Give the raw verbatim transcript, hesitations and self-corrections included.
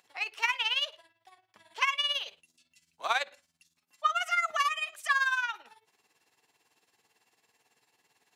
Hey, Kenny! Kenny! What? What was our wedding song?